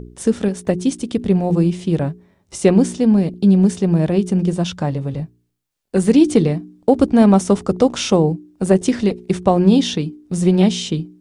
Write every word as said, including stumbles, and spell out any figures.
Цифры статистики прямого эфира, все мыслимые и немыслимые рейтинги зашкаливали. Зрители, опытная массовка ток-шоу, затихли и в полнейшей, в звенящей,